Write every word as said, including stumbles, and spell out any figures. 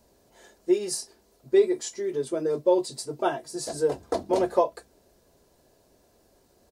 These big extruders, when they were bolted to the backs, this is a monocoque